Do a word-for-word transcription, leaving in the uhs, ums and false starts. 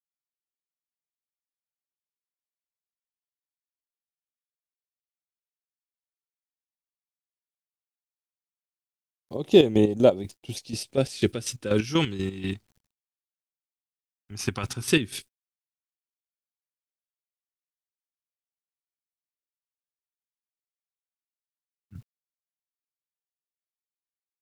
Ok, mais là, avec tout ce qui se passe, je sais pas si t'es à jour, mais, mais c'est pas très safe.